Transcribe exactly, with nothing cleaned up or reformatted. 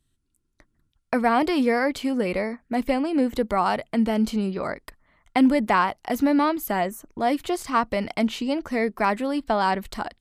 Around a year or two later, my family moved abroad and then to New York. And with that, as my mom says, life just happened and she and Claire gradually fell out of touch.